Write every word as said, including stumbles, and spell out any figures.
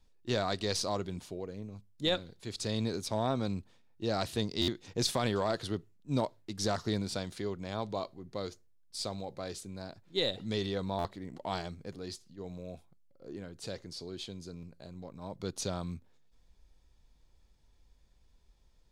yeah, I guess I'd have been fourteen or yep. you know, fifteen at the time. And yeah, I think it's funny, right? Because we're not exactly in the same field now, but we're both somewhat based in that yeah. media marketing. I am, at least. You're more, you know, tech and solutions and, and whatnot. But um,